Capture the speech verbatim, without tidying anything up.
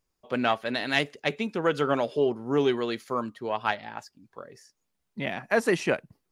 enough. And, and I, I think the Reds are going to hold really, really firm to a high asking price. Yeah, as they should.